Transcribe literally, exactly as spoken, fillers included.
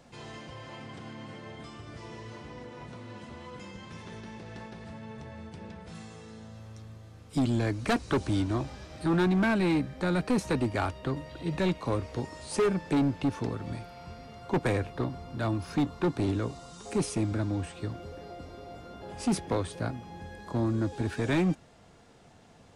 Il gattopino è un animale dalla testa di gatto e dal corpo serpentiforme, coperto da un fitto pelo che sembra muschio. Si sposta con preferenza